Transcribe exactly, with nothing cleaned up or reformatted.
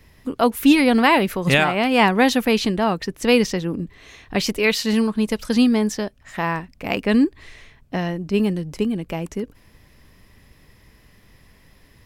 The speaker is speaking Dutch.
Ook vier januari volgens ja. mij. Hè? Ja, Reservation Dogs, het tweede seizoen. Als je het eerste seizoen nog niet hebt gezien, mensen, ga kijken. Uh, dwingende, dwingende kijktip.